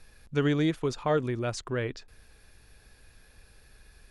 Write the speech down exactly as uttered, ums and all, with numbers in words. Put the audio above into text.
The relief was hardly less great.